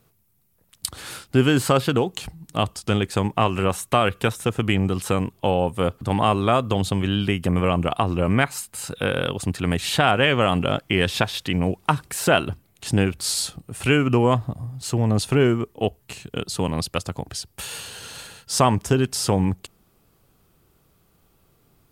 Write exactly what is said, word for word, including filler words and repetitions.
Det visar sig dock att den liksom allra starkaste förbindelsen av de alla, de som vill ligga med varandra allra mest eh, och som till och med är kära i varandra, är Kerstin och Axel. Knuts fru då, sonens fru och eh, sonens bästa kompis. Samtidigt som